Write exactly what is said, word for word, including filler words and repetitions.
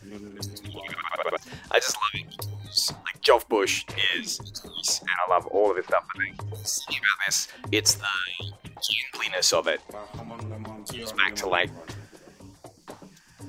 I just love it. Like, Geoff Bush is, and I love all of his stuff. But the thing about this, it's the gentleness of it. It's back to like